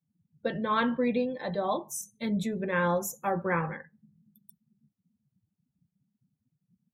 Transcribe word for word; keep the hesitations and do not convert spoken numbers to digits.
but non-breeding adults and juveniles are browner.